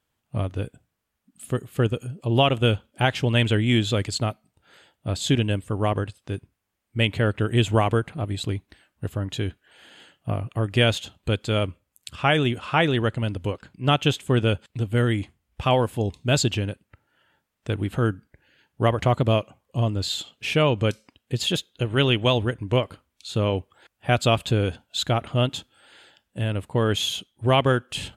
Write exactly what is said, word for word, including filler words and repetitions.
uh, the for for the a lot of the actual names are used. Like it's not a pseudonym for Robert. The main character is Robert, obviously referring to uh, our guest. But uh, highly, highly recommend the book. Not just for the the very powerful message in it that we've heard Robert talk about on this show, but it's just a really well-written book. So hats off to Scott Hunt. And of course, Robert